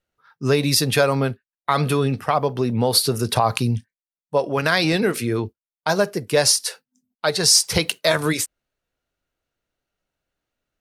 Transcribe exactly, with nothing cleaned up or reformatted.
ladies and gentlemen, I'm doing probably most of the talking. But when I interview, I let the guest, I just take everything